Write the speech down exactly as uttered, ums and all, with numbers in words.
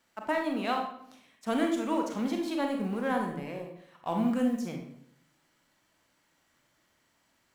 사팔님이요. 저는 주로 점심시간에 근무를 하는데 엄근진,